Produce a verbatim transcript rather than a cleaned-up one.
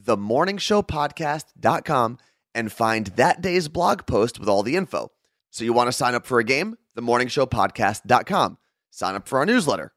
the morning show podcast dot com and find that day's blog post with all the info. So you want to sign up for a game? the morning show podcast dot com. Sign up for our newsletter.